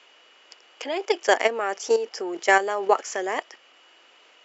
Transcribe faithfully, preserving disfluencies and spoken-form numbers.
Can I take the M R T to Jalan Wak Selat?